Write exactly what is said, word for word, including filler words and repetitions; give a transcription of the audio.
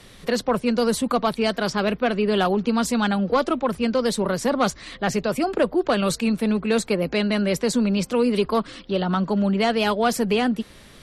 tres por ciento de su capacidad tras haber perdido en la última semana un cuatro por ciento de sus reservas. La situación preocupa en los quince núcleos que dependen de este suministro hídrico y en la Mancomunidad de Aguas de Antiguo.